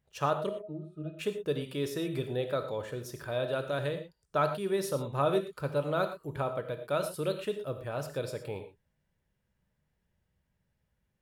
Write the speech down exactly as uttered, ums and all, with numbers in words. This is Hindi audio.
छात्रों को सुरक्षित तरीके से गिरने का कौशल सिखाया जाता है ताकि वे संभावित खतरनाक उठा पटक का सुरक्षित अभ्यास कर सकें।